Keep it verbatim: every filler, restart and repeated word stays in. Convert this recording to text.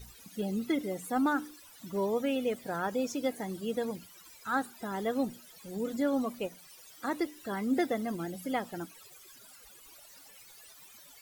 എന്ത് രസമാ ഗോവയിലെ പ്രാദേശിക സംഗീതവും ആ സ്ഥലവും ഊർജവുമൊക്കെ. അത് കണ്ടു തന്നെ മനസ്സിലാക്കണം.